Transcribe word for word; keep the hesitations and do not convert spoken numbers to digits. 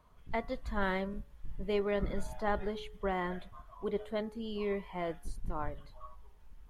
At the time, they were an established brand with a twenty-year head start.